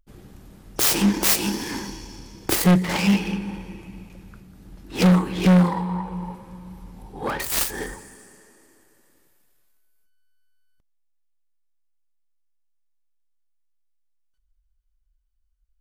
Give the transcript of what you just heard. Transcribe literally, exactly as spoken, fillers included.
静静慈悲，悠悠我思。